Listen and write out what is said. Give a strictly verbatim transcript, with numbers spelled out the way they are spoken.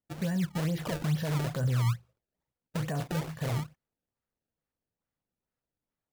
Joan Parisko Kontserbatorioan, eta operak ere.